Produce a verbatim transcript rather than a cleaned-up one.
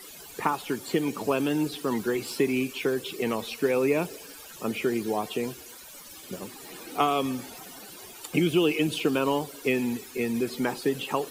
Pastor Tim Clemens from Grace City Church in Australia. I'm sure he's watching. No. Um, he was really instrumental in, in this message, helped